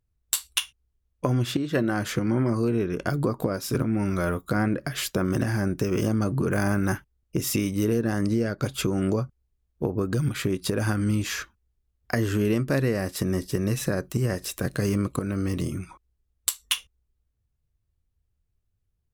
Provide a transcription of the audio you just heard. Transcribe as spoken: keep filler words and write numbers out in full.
Omushaija nashoma amahurire agu akwatsire omu ngaro kandi ashutamire aha ntebe y'amaguru ana esigire erangi ya kacungwa obwe gamushwekire aha maisho. Ajwaire empare ya kinekye n'esaati ya kitaka y'emikono miraingwa.